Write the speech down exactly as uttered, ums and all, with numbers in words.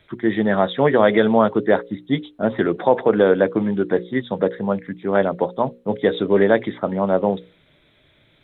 toutes les générations. Il y aura également un côté artistique, hein, c'est le propre de la, de la commune de Passy, son patrimoine culturel important. Donc il y a ce volet-là qui sera mis en avant aussi.